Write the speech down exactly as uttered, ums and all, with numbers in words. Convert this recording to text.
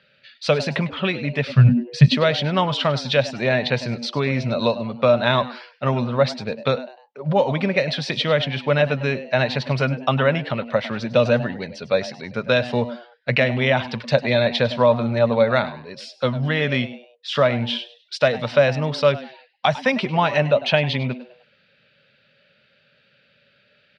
So it's a completely different situation. And I was trying to suggest that the N H S isn't squeezed and that a lot of them are burnt out and all of the rest of it. But what, are we going to get into a situation just whenever the N H S comes in, under any kind of pressure, as it does every winter, basically, that therefore, again, we have to protect the N H S rather than the other way around? It's a really strange state of affairs. And also, I think it might end up changing the